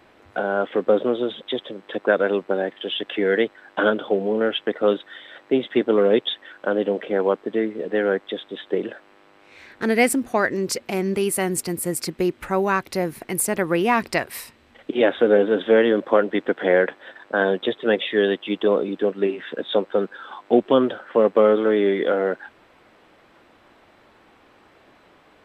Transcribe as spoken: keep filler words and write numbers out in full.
uh, for businesses, just to take that little bit extra security, and homeowners, because these people are out and they don't care what to do. They're out just to steal. And it is important in these instances to be proactive instead of reactive. Yes, it is. It's very important to be prepared, uh, just to make sure that you don't you don't leave something opened for a burglary or